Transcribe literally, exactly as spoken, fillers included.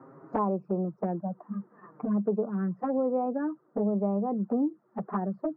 तारीख से निकाला गया था। तो यहाँ पे जो आंसर हो जाएगा वो हो जाएगा डी अठारह सौ